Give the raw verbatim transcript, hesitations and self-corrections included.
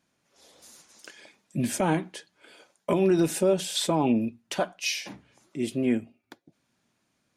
In fact, only the first song, "Touch", is new.